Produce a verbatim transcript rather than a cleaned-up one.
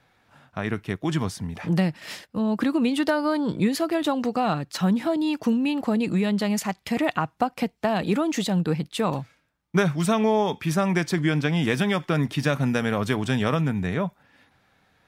이렇게 꼬집었습니다. 네. 어, 그리고 민주당은 윤석열 정부가 전현희 국민권익위원장의 사퇴를 압박했다 이런 주장도 했죠. 네. 우상호 비상대책위원장이 예정이 없던 기자간담회를 어제 오전 열었는데요.